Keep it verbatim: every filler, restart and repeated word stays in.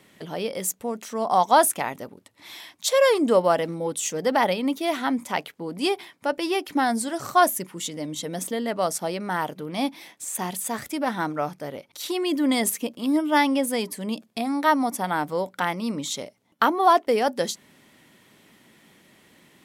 های اسپورت رو آغاز کرده بود. چرا این دوباره مد شده؟ برای اینه که هم تک‌بودیه و به یک منظور خاصی پوشیده میشه، مثل لباس‌های مردونه سرسختی به همراه داره. کی میدونست که این رنگ زیتونی اینقدر متنوع و غنی میشه؟ اما باید به یاد داشت